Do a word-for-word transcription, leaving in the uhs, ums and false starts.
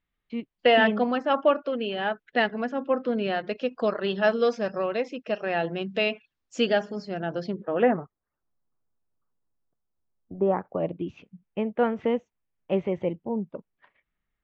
Sí, te dan sí, como esa oportunidad, te dan como esa oportunidad de que corrijas los errores y que realmente sigas funcionando sin problema. de acuerdísimo. Entonces, ese es el punto.